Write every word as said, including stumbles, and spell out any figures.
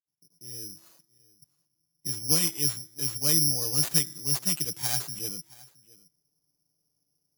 is is way is is way more. Let's take let's take it a passage at a